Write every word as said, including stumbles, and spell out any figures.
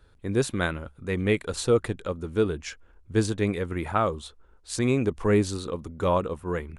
In this manner they make a circuit of the village, visiting every house, singing the praises of the God of rain.